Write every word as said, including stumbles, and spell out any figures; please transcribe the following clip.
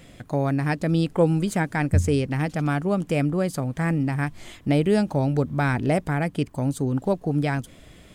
ก่อนนะคะจะมีกรมวิชาการเกษตรนะคะจะมาร่วมแจมด้วยสองท่านนะคะในเรื่องของบทบาทและภารกิจของศูนย์ควบคุมยาง